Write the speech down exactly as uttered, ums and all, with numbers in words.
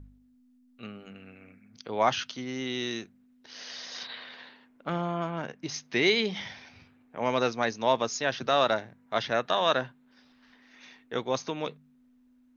Hum, eu acho que. Ah, Stay é uma das mais novas, assim, acho da hora. Acho ela da hora. Eu gosto muito.